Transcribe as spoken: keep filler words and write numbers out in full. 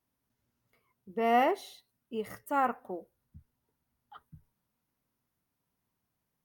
باش يخترقوا